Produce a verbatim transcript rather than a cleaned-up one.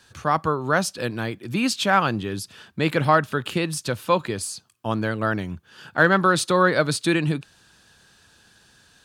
proper rest at night, these challenges make it hard for kids to focus on their learning. I remember a story of a student who